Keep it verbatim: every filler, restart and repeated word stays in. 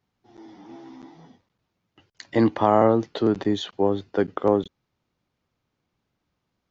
In parallel to this was the Gauss